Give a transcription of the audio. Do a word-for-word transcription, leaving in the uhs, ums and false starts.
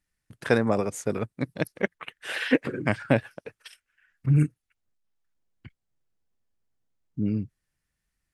بتخانق مع الغسالة. مم.